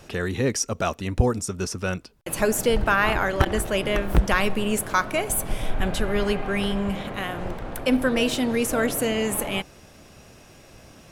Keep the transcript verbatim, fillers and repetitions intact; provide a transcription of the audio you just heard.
Carrie Hicks about the importance of this event. It's hosted by our Legislative Diabetes Caucus um, to really bring um, information, resources, and